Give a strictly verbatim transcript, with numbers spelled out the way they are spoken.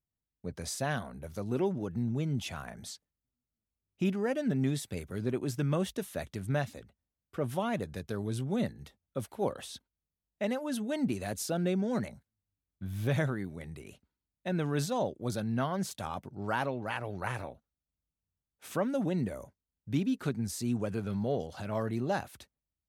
with the sound of the little wooden wind chimes. He'd read in the newspaper that it was the most effective method, provided that there was wind, of course. And it was windy that Sunday morning. Very windy. And the result was a non-stop rattle, rattle, rattle. From the window, Bibi couldn't see whether the mole had already left,